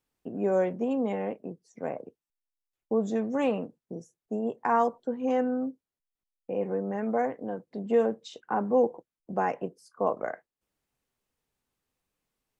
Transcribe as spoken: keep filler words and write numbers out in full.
Your dinner is ready. Would you bring his tea out to him? Okay, remember not to judge a book by its cover.